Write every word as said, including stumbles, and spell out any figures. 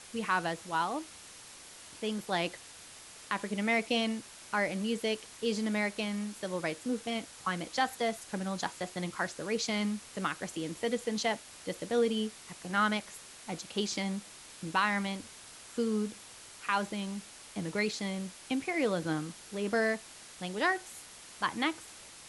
we have as well. Things like African American, art and music, Asian American, civil rights movement, climate justice, criminal justice and incarceration, democracy and citizenship, disability, economics, education, environment, food, housing, immigration, imperialism, labor, language arts, Latinx,